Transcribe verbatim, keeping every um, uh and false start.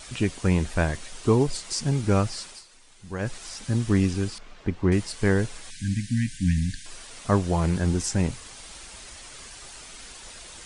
Logically, in fact, ghosts and gusts, breaths and breezes, the Great Spirit and the Great Wind are one and the same.